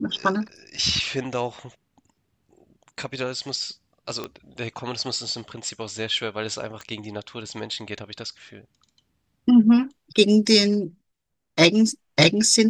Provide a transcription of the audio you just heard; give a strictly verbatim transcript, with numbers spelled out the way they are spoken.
Noch spannend. Ich finde auch Kapitalismus, also der Kommunismus ist im Prinzip auch sehr schwer, weil es einfach gegen die Natur des Menschen geht, habe ich das Gefühl. Mhm. Gegen den Eigens Eigensinn